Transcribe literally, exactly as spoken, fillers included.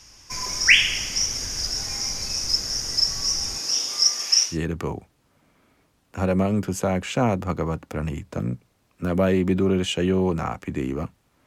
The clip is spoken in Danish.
Sjette bog. Haramang tu sakshat bhagavat pranitang nabai vidurshayo napi deva